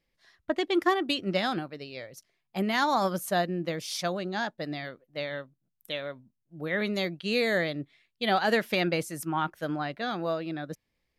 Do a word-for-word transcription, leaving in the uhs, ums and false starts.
But they've been kind of beaten down over the years. And now all of a sudden they're showing up and they're they're they're wearing their gear, and you know, other fan bases mock them like, oh, well, you know, the